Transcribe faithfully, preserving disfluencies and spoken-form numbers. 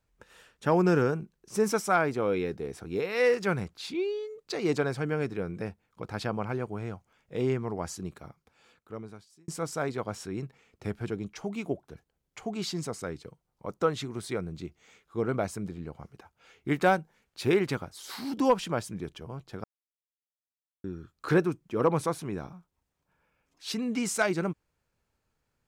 자, 오늘은 신세사이저에 대해서 예전에 진짜 예전에 설명해 드렸는데 그거 다시 한번 하려고 해요. 에이엠으로 왔으니까. 그러면서 신세사이저가 쓰인 대표적인 초기 곡들, 초기 신세사이저 어떤 식으로 쓰였는지 그거를 말씀드리려고 합니다. 일단 제일 제가 수도 없이 말씀드렸죠. 제가 그, 그래도 여러 번 썼습니다. 신디사이저는